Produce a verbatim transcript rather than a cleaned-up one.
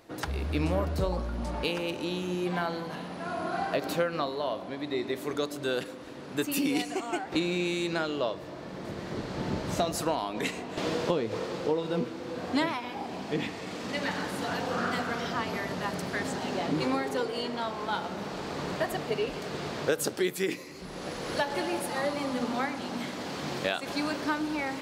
Immortal, Enal, eternal love. Maybe they, they forgot the, the T. Enal love. Sounds wrong. Oi, all of them? No. No, so I will never hire that person again. Immortal, Enal love. That's a pity. That's a pity. Luckily it's early in the morning. Yeah. So if you would come here